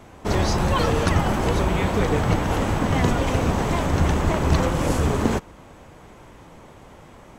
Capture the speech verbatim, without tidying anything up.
就是那个国中约会的地方。